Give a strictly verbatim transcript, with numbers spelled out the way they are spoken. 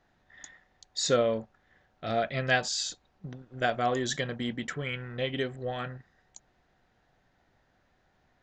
So, uh, and that's that value is going to be between negative one